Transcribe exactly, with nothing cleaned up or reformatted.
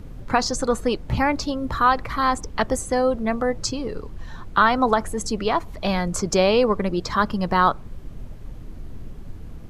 Precious Little Sleep Parenting Podcast, episode number two. I'm Alexis G B F, and today we're going to be talking about